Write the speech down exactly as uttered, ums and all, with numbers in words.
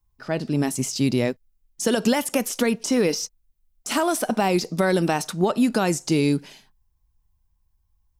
incredibly messy studio. So look, let's get straight to it. Tell us about Verlinvest, what you guys do.